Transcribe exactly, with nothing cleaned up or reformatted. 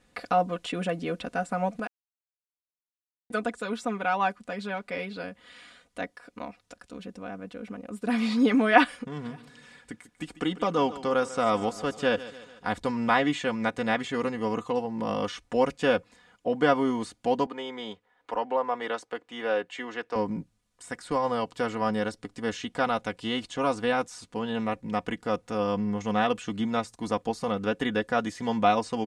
alebo či už aj dievčatá samotné. No tak to už som brala ako tak, že okej, okay, že tak, no, tak to už je tvoja vec, že už ma neozdravíš, nie moja. Mm-hmm. Tých prípadov, ktoré sa vo svete aj v tom najvyššom, na tej najvyššej úrovni vo vrcholovom športe objavujú s podobnými problémami, respektíve či už je to sexuálne obťažovanie, respektíve šikana, tak je ich čoraz viac. Spomeniem napríklad možno najlepšiu gymnastku za posledné dve tri dekády Simone Bilesovú,